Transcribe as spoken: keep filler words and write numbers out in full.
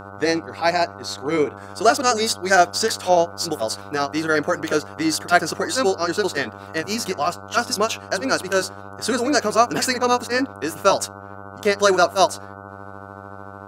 then your hi-hat is screwed. So last but not least, we have six tall cymbal fells. Now, these are very important because these protect and support your cymbal on your cymbal stand, and these get lost just as much as wing nuts because as soon as the wing nut comes off, the next thing to come off the stand is the felt. You can't play without felt.